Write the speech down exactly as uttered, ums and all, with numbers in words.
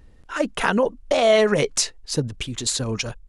"I cannot bear it," said the pewter soldier.